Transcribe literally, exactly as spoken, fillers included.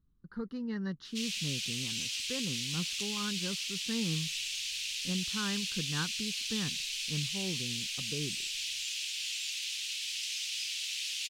The cooking and the cheese making and the spinning must go on just the same, and time could not be spent in holding a baby.